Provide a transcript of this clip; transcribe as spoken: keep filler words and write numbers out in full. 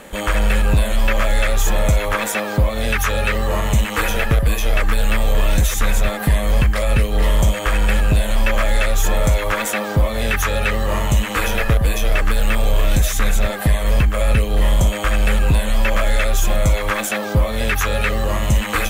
Once I walk into the room, bitch, I, bitch, I been on one since I came up out the womb. They know I got swag once I walk into the room, bitch, I, bitch, I been on one since I came up out the womb. They know I got swag once I walk into the room, bitch,